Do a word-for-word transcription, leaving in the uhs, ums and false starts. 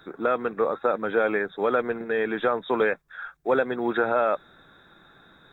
لا من رؤساء مجالس ولا من لجان صلح ولا من وجهاء